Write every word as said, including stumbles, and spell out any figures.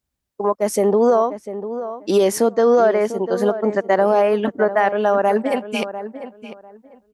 como que se endeudó y esos deudores entonces lo contrataron a él, lo explotaron laboralmente.